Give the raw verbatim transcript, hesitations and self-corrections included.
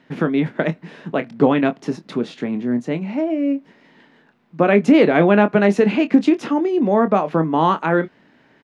for me, right? Like going up to, to a stranger and saying, hey. But I did. I went up and I said, hey, could you tell me more about Vermont? I